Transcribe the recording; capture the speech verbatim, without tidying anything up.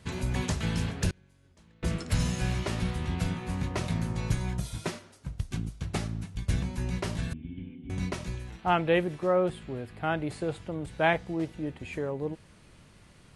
I'm David Gross with Conde Systems, back with you to share a little